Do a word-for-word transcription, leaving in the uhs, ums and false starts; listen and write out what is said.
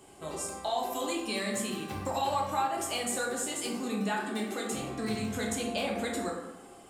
All fully guaranteed. For all our products and services, including document printing, three D printing, and printer